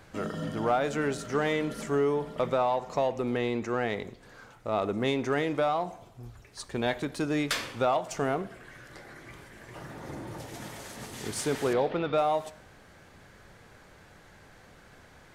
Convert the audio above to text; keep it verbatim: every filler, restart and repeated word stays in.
The riser is drained through a valve called the main drain. Uh, the main drain valve is connected to the valve trim. We simply open the valve.